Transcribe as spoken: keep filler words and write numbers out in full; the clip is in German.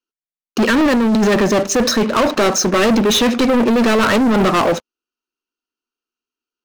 Die Anwendung dieser Gesetze trägt auch dazu bei, die Beschäftigung illegaler Einwanderer aufzunehmen.